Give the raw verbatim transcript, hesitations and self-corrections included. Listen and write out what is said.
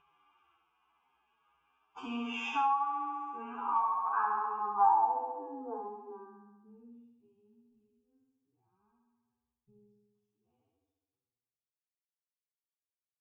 Die Chancen auf eine weitere Weihnachten stehen dieses Jahr nicht schlecht.